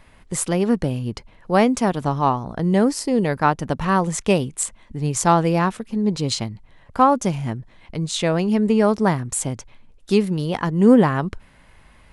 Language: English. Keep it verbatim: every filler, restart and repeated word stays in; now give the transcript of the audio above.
The slave obeyed, went out of the hall, and no sooner got to the palace gates than he saw the African magician, called to him, and showing him the old lamp, said, "Give me a new lamp."